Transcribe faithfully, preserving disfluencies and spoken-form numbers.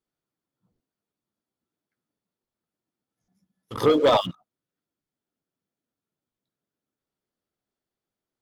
Regarde.